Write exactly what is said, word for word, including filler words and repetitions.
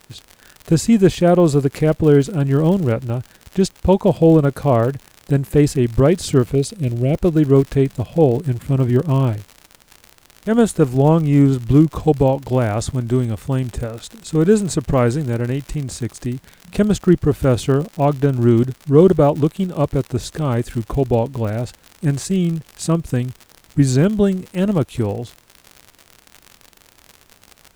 To see the shadows of the capillaries on your own retina, just poke a hole in a card, then face a bright surface and rapidly rotate the hole in front of your eye. Chemists have long used blue cobalt glass when doing a flame test, so it isn't surprising that in eighteen sixty, chemistry professor Ogden Rood wrote about looking up at the sky through cobalt glass and seeing something resembling animalcules.